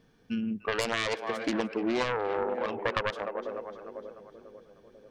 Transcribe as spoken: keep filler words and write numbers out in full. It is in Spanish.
un problema de este estilo en tu vida o, o nunca te ha pasado?